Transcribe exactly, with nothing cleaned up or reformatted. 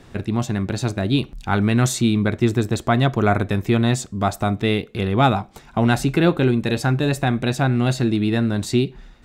invertimos en empresas de allí. Al menos si invertís desde España, pues la retención es bastante elevada. Aún así, creo que lo interesante de esta empresa no es el dividendo en sí,